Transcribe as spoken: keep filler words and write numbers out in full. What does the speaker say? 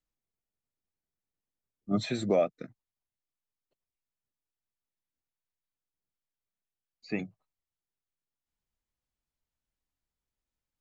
Não se esgota. Sim.